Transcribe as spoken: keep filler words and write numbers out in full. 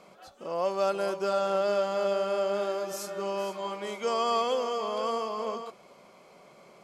اول دستامو نگاه